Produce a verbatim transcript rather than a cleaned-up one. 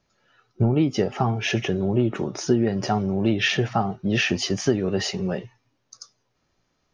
奴隶解放是指奴隶主自愿将奴隶释放以使其自由的行为。